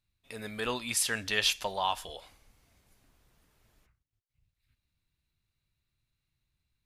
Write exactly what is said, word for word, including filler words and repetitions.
In the Middle Eastern dish falafel.